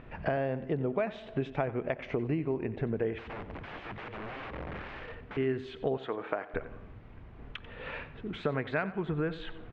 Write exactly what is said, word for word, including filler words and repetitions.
And in the West, this type of extra-legal intimidation is also a factor. So some examples of this.